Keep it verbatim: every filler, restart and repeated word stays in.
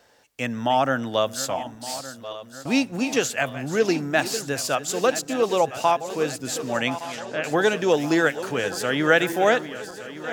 in modern love songs. We we just have really messed this up. So let's do a little pop quiz this morning. Uh, we're going to do a lyric quiz. Are you ready for it?